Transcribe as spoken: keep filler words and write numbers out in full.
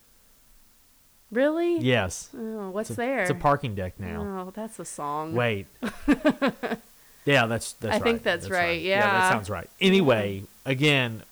Really? Yes. Oh, what's it's a, there? It's a parking deck now. Oh, that's a song. Wait. yeah, that's that's I right. I think that's, that's right. right. Yeah. yeah, that sounds right. Anyway, again,